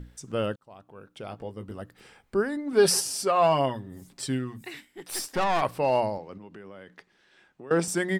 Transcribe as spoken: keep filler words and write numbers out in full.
the Clockwork Chapel. They'll be like, bring this song to Starfall. And we'll be like, we're singing